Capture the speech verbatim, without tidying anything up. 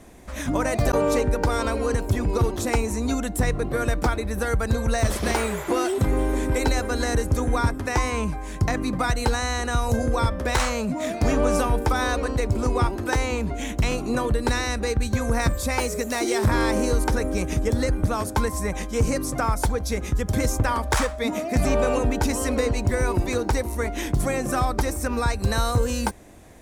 Or that Dolce Gabbana with a few gold chains. And you the type of girl that probably deserve a new last name. But they never let us do our thing. Everybody lying on who I bang. We was on fire, but they blew our flame. Ain't no denying, baby, you have changed. Cause now your high heels clicking, your lip gloss glistening, your hips start switching, you're pissed off tripping. Cause even when we kissing, baby girl, feel different. Friends all diss him like, no, he